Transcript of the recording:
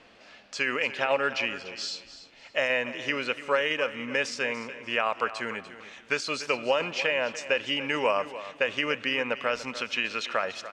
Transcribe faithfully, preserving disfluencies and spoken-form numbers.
to encounter Jesus, and he was afraid of missing the opportunity. This was the one chance that he knew of that he would be in the presence of Jesus Christ.